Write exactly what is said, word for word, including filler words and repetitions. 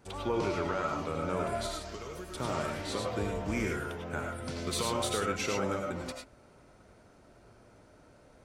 floated around unnoticed. But over time, something weird happened. The song started showing up in